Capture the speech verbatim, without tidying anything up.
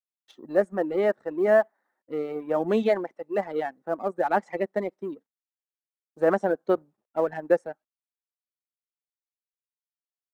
اللازمة اللي هي تخلّيها آآ يوميًا محتاج لها يعني، فاهم قصدي؟ على عكس حاجات تانية كتير، زي مثلًا الطب أو الهندسة.